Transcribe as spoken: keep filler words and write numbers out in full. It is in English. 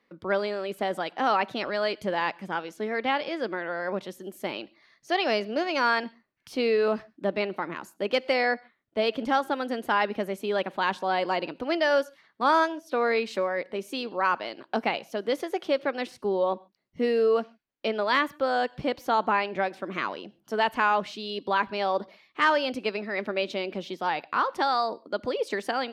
brilliantly says, like, oh, I can't relate to that because obviously her dad is a murderer, which is insane. So anyways, moving on to the abandoned farmhouse. They get there. They can tell someone's inside because they see, like, a flashlight lighting up the windows. Long story short, they see Robin. Okay, so this is a kid from their school who, in the last book, Pip saw buying drugs from Howie. So that's how she blackmailed Howie into giving her information because she's like, I'll tell the police you're selling